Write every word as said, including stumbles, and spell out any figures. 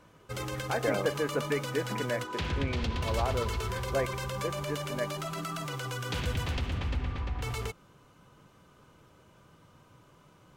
I think so. that there's a big disconnect between a lot of, like, this disconnect.